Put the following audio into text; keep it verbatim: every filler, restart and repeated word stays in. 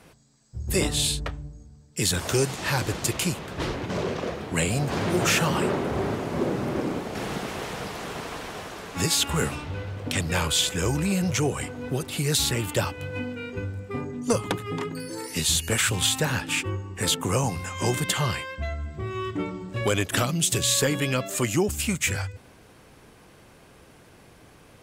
This is a good habit to keep, rain or shine. This squirrel can now slowly enjoy what he has saved up. Look, his special stash has grown over time. When it comes to saving up for your future,